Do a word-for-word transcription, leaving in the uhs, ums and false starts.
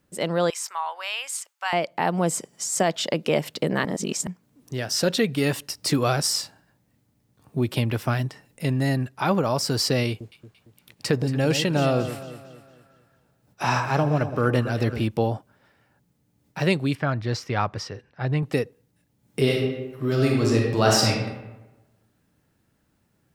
in really small ways, but um, was such a gift in that season. Yeah, such a gift to us, we came to find. And then I would also say to the notion of, uh, I don't want to burden other people. I think we found just the opposite. I think that it really was a blessing